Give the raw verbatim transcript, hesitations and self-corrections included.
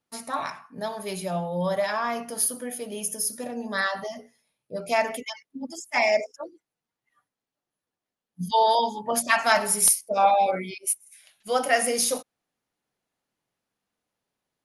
estar lá. Não vejo a hora. Ai, tô super feliz, tô super animada. Eu quero que dê tudo certo. Vou, vou postar vários stories, vou trazer